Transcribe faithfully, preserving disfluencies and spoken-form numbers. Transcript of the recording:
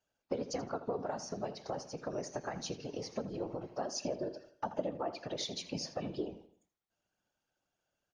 Перед тем, как выбрасывать пластиковые стаканчики из-под йогурта, следует отрывать крышечки с фольги.